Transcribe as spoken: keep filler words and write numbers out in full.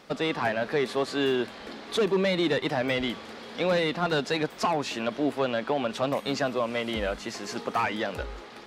这一台呢，可以说是最不魅力的一台魅力，因为它的这个造型的部分呢，跟我们传统印象中的魅力呢，其实是不大一样的。